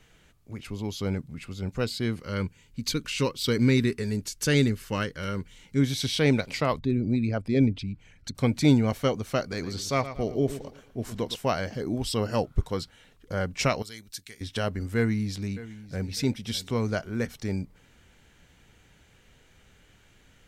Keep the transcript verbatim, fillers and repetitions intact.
which was also an, which was impressive. Um, he took shots, so it made it an entertaining fight. Um, it was just a shame that Trout didn't really have the energy to continue. I felt the fact that it was a southpaw ortho, orthodox fighter it also helped because uh, Trout was able to get his jab in very easily. Um, he seemed to just throw that left in